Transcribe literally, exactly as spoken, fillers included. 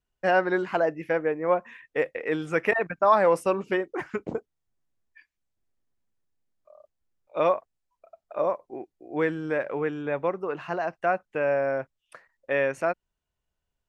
هيعمل ايه الحلقه دي؟ فاهم يعني هو الذكاء بتاعه هيوصله لفين؟ اه. اه و- وال وال برضه الحلقه بتاعت آه، آه، ساعه